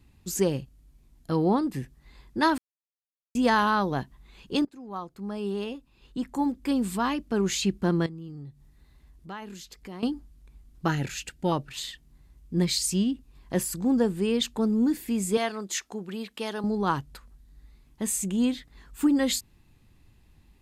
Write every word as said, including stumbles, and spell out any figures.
Zé. Aonde? Na Avenida a ala, entre o Alto Maé e como quem vai para o Chipamanine. Bairros de quem? Bairros de pobres. Nasci a segunda vez quando me fizeram descobrir que era mulato. A seguir, fui nascer